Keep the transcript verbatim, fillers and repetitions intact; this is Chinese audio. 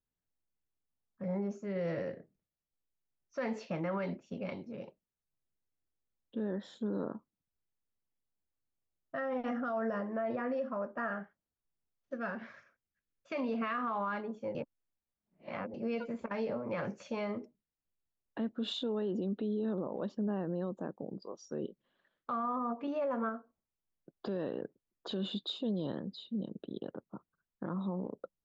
好像就是赚钱的问题，感觉。对，是的。哎呀，好难呐、压力好大，是吧？像你还好啊，你现在哎呀，每个月至少有两千。哎，不是，我已经毕业了，我现在也没有在工作，所以哦，毕业了吗？对，就是去年去年毕业的吧。然后